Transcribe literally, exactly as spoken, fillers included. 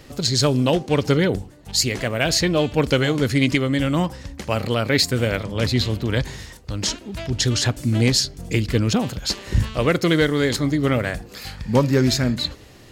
si és el nou portaveu, si acabarà sent el portaveu definitivament o no per la resta de legislatura, doncs potser ho sap més ell que nosaltres. Albert Oliver Rodés, com dic, bona hora. Bon dia, Vicenç.